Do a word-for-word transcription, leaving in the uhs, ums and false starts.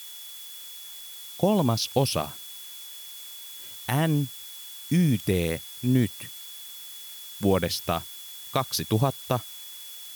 Kolmas osa. N Y T nyt vuodesta kaksituhatta